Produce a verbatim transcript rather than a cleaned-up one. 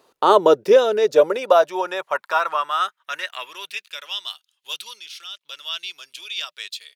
આ મધ્ય અને જમણી બાજુઓને ફટકારવામાં અને અવરોધિત કરવામાં વધુ નિષ્ણાત બનવાની મંજૂરી આપે છે.